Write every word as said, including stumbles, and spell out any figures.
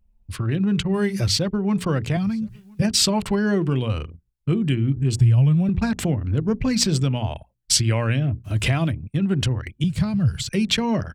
For inventory, a separate one for accounting? That's software overload. Odoo is the all-in-one platform that replaces them all. C R M, accounting, inventory, e-commerce, H R,